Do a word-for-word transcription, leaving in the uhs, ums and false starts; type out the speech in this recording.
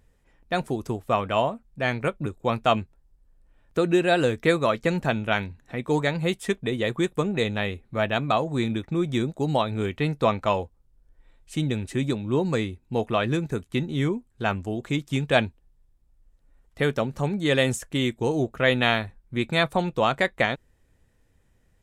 đang phụ thuộc vào đó đang rất được quan tâm. Tôi đưa ra lời kêu gọi chân thành rằng hãy cố gắng hết sức để giải quyết vấn đề này và đảm bảo quyền được nuôi dưỡng của mọi người trên toàn cầu. Xin đừng sử dụng lúa mì, một loại lương thực chính yếu, làm vũ khí chiến tranh. Theo Tổng thống Zelensky của Ukraine, việc Nga phong tỏa các cảng